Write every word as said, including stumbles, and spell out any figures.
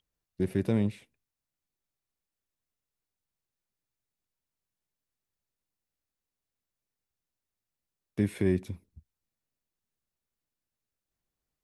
Perfeitamente. Perfeito.